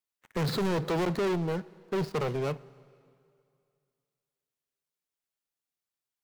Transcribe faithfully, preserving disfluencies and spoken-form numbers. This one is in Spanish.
Questo método gamer es realidad.